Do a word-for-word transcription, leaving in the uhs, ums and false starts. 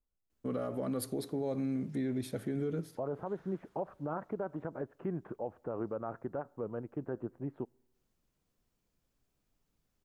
Oder woanders groß geworden, wie du dich da fühlen würdest? Boah, das habe ich nicht oft nachgedacht. Ich habe als Kind oft darüber nachgedacht, weil meine Kindheit jetzt nicht so